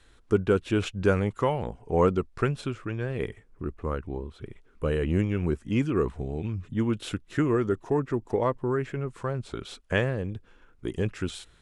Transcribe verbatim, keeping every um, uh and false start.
"The Duchess d'Alencon, or the Princess Renée," replied Wolsey, "by a union with either of whom you would secure the cordial cooperation of Francis, and the interests